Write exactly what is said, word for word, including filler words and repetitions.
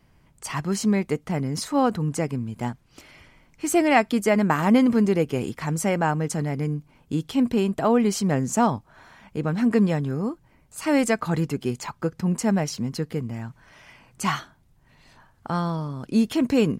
자부심을 뜻하는 수어 동작입니다. 희생을 아끼지 않은 많은 분들에게 이 감사의 마음을 전하는 이 캠페인 떠올리시면서 이번 황금 연휴 사회적 거리두기 적극 동참하시면 좋겠네요. 자, 어, 이 캠페인